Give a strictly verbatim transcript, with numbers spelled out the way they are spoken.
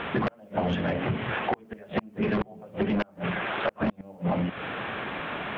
抜かないかもしれない。こういった野心的な方法的な作品を